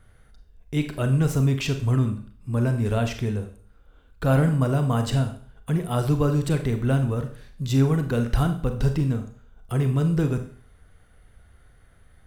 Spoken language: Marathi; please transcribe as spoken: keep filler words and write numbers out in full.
एक अन्न समीक्षक म्हणून मला निराश केलं, कारण मला माझ्या आणि आजूबाजूच्या टेबलांवर जेवण गलथान पद्धतीनं आणि मंद गत